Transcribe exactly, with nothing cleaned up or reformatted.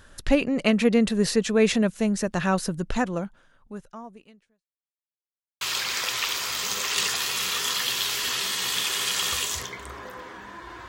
Peyton entered into the situation of things at the house of the peddler with all the interest.